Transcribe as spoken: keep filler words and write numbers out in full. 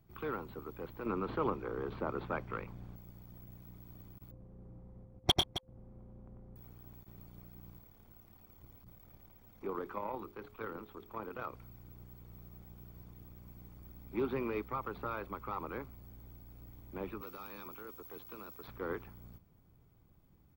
Clearance of the piston in the cylinder is satisfactory. You'll recall that this clearance was pointed out. Using the proper size micrometer, measure the diameter of the piston at the skirt